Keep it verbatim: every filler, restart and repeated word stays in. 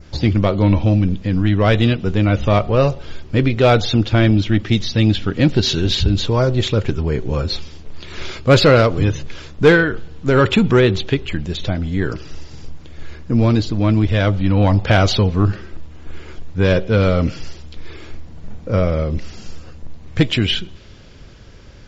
I was thinking about going home and, and rewriting it, but then I thought, well, maybe God sometimes repeats things for emphasis, and so I just left it the way it was. But I started out with, there there are two breads pictured this time of year. And one is the one we have, you know, on Passover, that um, uh, pictures